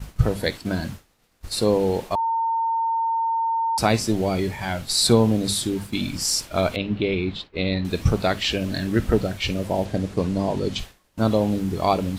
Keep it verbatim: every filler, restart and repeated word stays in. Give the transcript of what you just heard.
perfect man. So uh, precisely why you have so many Sufis uh, engaged in the production and reproduction of alchemical knowledge, not only in the Ottoman